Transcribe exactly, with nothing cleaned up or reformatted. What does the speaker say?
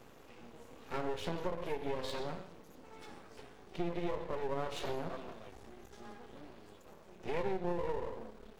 हाम्रो सम्पर्क एरियासँग केन्द्रीय परिवारसँग धेरै